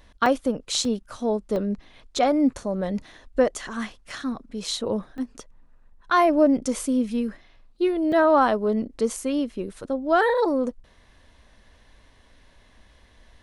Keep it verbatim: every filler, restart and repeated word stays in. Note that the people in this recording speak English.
I think she called them gentlemen, but I can't be sure, and I wouldn't deceive you. You know I wouldn't deceive you for the world.